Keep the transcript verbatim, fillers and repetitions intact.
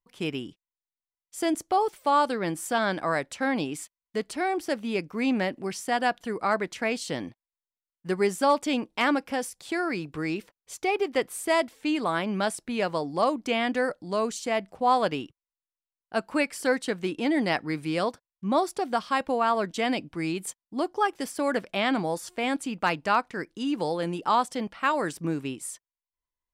Kitty. Since both father and son are attorneys, the terms of the agreement were set up through arbitration. The resulting amicus curiae brief stated that said feline must be of a low dander, low shed quality. A quick search of the internet revealed most of the hypoallergenic breeds look like the sort of animals fancied by Doctor Evil in the Austin Powers movies.